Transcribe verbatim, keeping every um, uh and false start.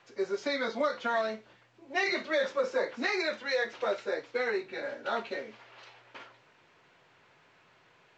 is the same as what, Charlie? Negative three x plus six. Negative three x plus six. Very good. Okay.